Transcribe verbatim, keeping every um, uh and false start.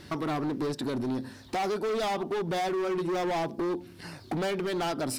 यहाँ पर आपने पेस्ट कर देनी है ताकि कोई आपको बैड वर्ड जो है वो आपको कमेंट में ना कर सके।